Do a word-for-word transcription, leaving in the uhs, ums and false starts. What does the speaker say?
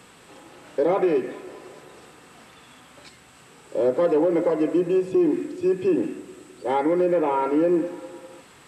Ready. Có thể quên là có gì B B C C P. Là luôn nên là là nên